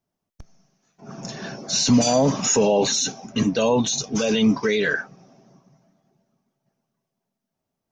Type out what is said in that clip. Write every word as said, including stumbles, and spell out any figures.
Small faults indulged leading greater.